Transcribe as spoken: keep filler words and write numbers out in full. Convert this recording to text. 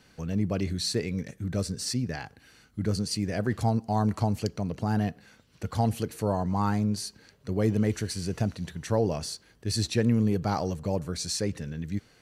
And anybody who's sitting, who doesn't see that, who doesn't see that every con- armed conflict on the planet, the conflict for our minds, the way the Matrix is attempting to control us, this is genuinely a battle of God versus Satan. And if you